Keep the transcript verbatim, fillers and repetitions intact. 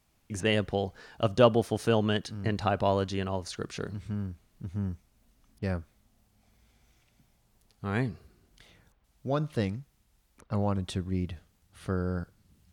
example of double fulfillment mm. and typology in all of Scripture. Mm-hmm. Mm-hmm. Yeah. All right. One thing I wanted to read for